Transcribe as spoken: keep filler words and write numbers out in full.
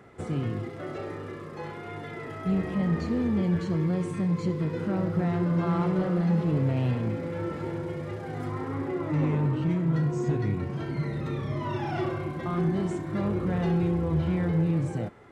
You can tune in to listen to the program La Inhumane. The Inhuman City. On this program you will hear music.